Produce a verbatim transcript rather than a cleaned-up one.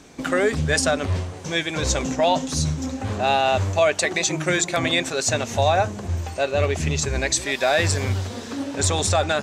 Crew, they're starting to move in with some props. Uh, pyrotechnician crew's coming in for the centre fire. That, that'll be finished in the next few days, and it's all starting to